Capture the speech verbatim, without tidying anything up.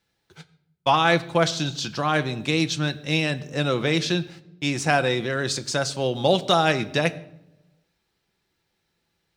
Five questions to drive engagement and innovation. He's had a very successful multi-decade